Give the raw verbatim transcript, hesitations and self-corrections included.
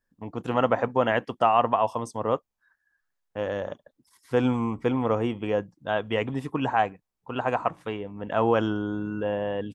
من كتر ما انا بحبه انا عدته بتاع اربع او خمس مرات. آه، فيلم فيلم رهيب بجد، آه، بيعجبني فيه كل حاجه، كل حاجه حرفيا، من اول آه،